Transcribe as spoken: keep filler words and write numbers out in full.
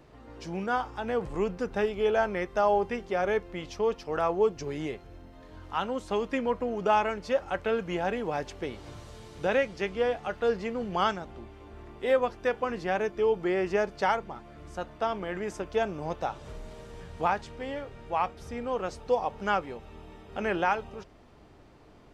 જૂના અને વૃદ્ધ થઈ ગયેલા નેતાઓથી ક્યારે પીછો છોડાવવો જોઈએ, આનું સૌથી મોટું ઉદાહરણ છે અટલ બિહારી વાજપેયી. દરેક જગ્યાએ અટલજીનું માન હતું. એ વખતે પણ જ્યારે તેઓ બે હજાર ચારમાં સત્તા મેળવી શક્યા નહોતા. વાજપેયીએ વાપસીનો રસ્તો અપનાવ્યો અને લાલકૃષ્ણ